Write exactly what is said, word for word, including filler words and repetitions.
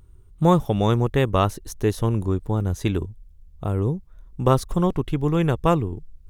মই সময়মতে bus station গৈ পোৱা নাছিলো আৰু বাছখনত উঠিবলৈ নাপালোঁ।